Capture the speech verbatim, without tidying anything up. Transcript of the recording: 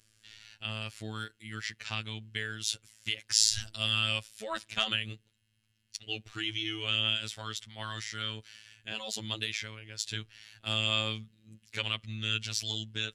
uh, for your Chicago Bears fix. Uh, forthcoming, a little preview uh, as far as tomorrow's show, and also Monday's show, I guess, too. Uh, coming up in uh, just a little bit,